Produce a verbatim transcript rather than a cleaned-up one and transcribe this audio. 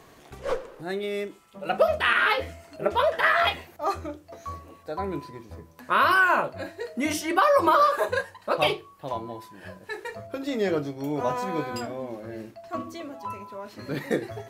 사장님. 라뽕 딸! 라뽕 딸! 어. 짜장면 두 개 주세요. 아! 니 씨발로마? 오케이. 밥 안 먹었습니다. 현지인이 해가지고 아 맛집이거든요. 네. 현지인 맛집 되게 좋아하시네. 네.